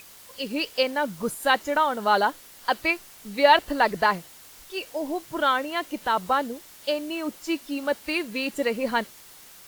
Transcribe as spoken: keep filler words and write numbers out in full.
ਇਹ ਇੰਨਾ ਗੁੱਸਾ ਚੜ੍ਹਾਉਣ ਵਾਲਾ ਅਤੇ ਵਿਅਰਥ ਲੱਗਦਾ ਹੈ ਕੀ ਉਹ ਪੁਰਾਣੀਆਂ ਕਿਤਾਬਾਂ ਨੂੰ ਇੰਨੀ ਉੱਚੀ ਕੀਮਤ 'ਤੇ ਵੇਚ ਰਹੇ ਹਨ।